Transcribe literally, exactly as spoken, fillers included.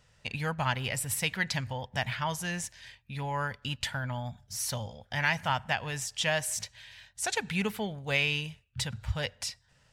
your body as a sacred temple that houses your eternal soul. And I thought that was just such a beautiful way to put